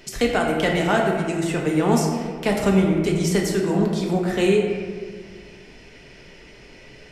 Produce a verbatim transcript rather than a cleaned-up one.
Extrait par des caméras de vidéosurveillance, quatre minutes et dix-sept secondes qui vont créer